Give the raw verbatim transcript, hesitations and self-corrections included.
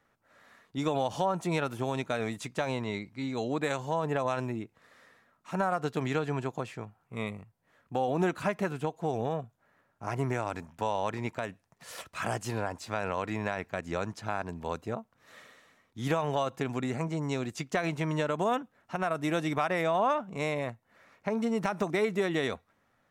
이거 뭐 허언증이라도 좋으니까요. 이 직장인이 이거 오 대 허언이라고 하는 일이 하나라도 좀 이뤄주면 좋겠슈. 예. 뭐 오늘 칼퇴도 좋고 아니면 어린, 뭐 어리니까 바라지는 않지만 어린이날까지 연차하는 뭐 어디요? 이런 것들 우리 행진이 우리 직장인 주민 여러분 하나라도 이뤄지기 바래요. 예. 행진이 단톡 내일도 열려요.